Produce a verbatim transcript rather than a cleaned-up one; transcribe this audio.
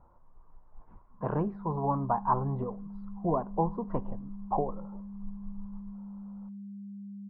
The race was won by Alan Jones, who had also taken pole.